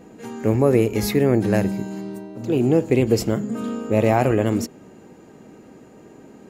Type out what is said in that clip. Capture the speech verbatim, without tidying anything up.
ரொம்பவே எக்ஸ்பீரிமெண்டலாக இருக்குது. அதில் இன்னொரு பெரிய ப்ளஸ்னால் வேறு யாரும் இல்லை, நம்ம